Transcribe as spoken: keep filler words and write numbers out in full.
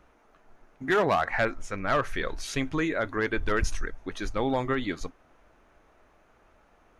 Gerlach has an airfield, simply a graded dirt strip, which is no longer usable.